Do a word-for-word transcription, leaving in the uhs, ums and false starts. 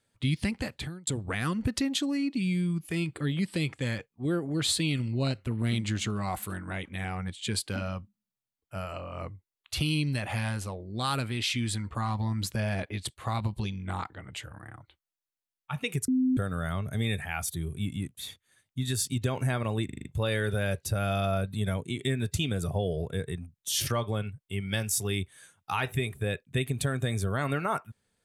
Do you think that turns around potentially? Do you think, or you think that we're we're seeing what the Rangers are offering right now, and it's just a, a team that has a lot of issues and problems that it's probably not going to turn around? I think it's turn around. I mean, it has to. You, you you just you don't have an elite player that uh, you know, in the team as a whole, it, it, struggling immensely. I think that they can turn things around. They're not